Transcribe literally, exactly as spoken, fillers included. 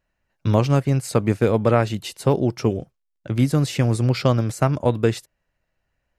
Można więc sobie wyobrazić, co uczuł, widząc się zmuszonym sam odbyć